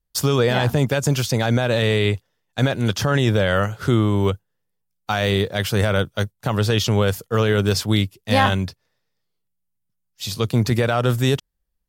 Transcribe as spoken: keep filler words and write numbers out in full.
Absolutely. And yeah. I think that's interesting. I met a, I met an attorney there who I actually had a, a conversation with earlier this week, and yeah. she's looking to get out of the